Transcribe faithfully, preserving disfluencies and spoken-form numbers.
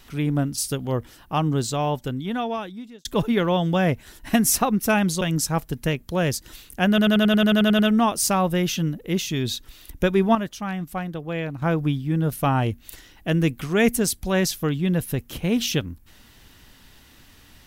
agreements that were unresolved, and you know what, you just go your own way, and sometimes things have to take place, and no, no, no, no, no, no, no, no, no, not salvation issues, but we want to try and find a way on how we unify, and the greatest place for unification